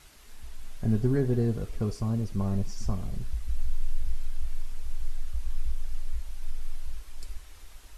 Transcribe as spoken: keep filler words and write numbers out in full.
And the derivative of cosine is minus sine.